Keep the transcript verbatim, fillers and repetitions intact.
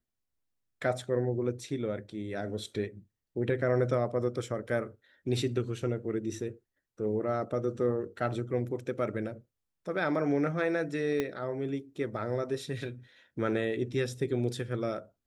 কাজকর্মগুলো ছিল আর কি আগস্টে, ওইটার কারণে তো আপাতত সরকার নিষিদ্ধ ঘোষণা করে দিছে। তো ওরা আপাতত কার্যক্রম করতে পারবে না। তবে আমার মনে হয় না যে আওয়ামী লীগকে বাংলাদেশের মানে ইতিহাস থেকে মুছে ফেলা